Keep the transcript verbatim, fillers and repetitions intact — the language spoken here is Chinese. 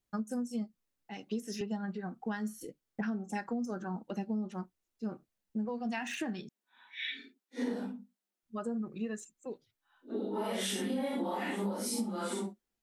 能增进哎彼此之间的这种关系，然后你在工作中，我在工作中就能够更加顺利。是的，我在努力的去做。我也是，因为我感觉我的性格就